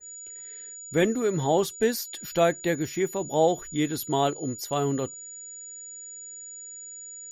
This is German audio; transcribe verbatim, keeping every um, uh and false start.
Wenn du im Haus bist, steigt der Geschirrverbrauch jedes Mal um zweihundert